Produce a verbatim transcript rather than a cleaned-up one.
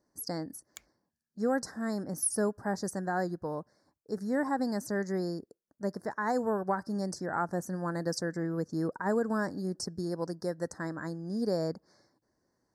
instance, your time is so precious and valuable. If you're having a surgery, like if I were walking into your office and wanted a surgery with you, I would want you to be able to give the time I needed